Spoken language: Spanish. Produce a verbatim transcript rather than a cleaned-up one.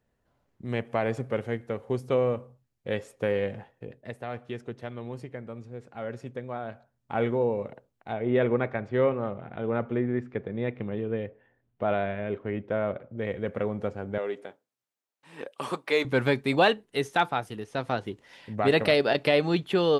Me parece perfecto. Justo este eh, estaba aquí escuchando música, entonces a ver si tengo a- algo ahí, alguna canción o alguna playlist que tenía que me ayude para el jueguito de, de preguntas de ahorita. Ok, perfecto. Igual está fácil, está fácil. Va, Mira que que va. hay, que hay muchos